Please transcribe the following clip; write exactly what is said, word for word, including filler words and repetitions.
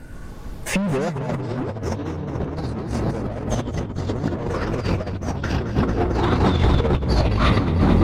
Viele